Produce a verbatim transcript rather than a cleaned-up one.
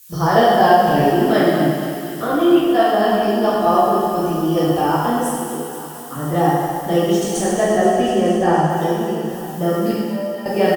Bharat try ಮಾಡಿ ಅಮೆರಿಕಾಗ ಹೆಂಗ ಪಾಕೋತೀನಿ ಅಂತ ಅನಿಸ್ತು. ಆದ್ರ ನಾ ಇಷ್ಟು ಚಂದ ಕಲ್ತೀನಿ ಅಂತ ನನಗೆ ನಂಬಿಕೆ